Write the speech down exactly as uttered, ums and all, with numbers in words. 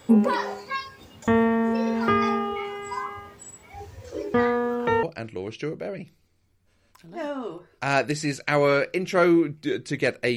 And Laura Stewart-Berry. Hello. Uh, this is our intro d- to get a